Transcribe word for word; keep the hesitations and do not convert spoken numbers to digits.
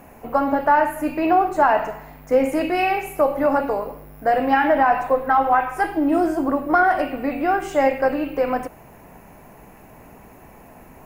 હુકમ થતા સીપીનો ચાર્જ જે સીપીએ સોંપ્યો હતો દરમિયાન રાજકોટના વોટ્સએપ ન્યૂઝ ગ્રુપમાં એક વિડીયો શેર કરી તેમજ